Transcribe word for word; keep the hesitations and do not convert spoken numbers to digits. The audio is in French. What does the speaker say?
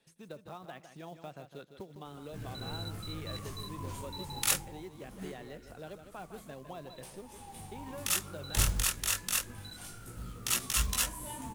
décidé de prendre action face à ce tourment-là moral et a décidé de voter pour essayer de garder Alex. Elle aurait pu faire plus, mais au moins elle a fait ça. Et là, justement...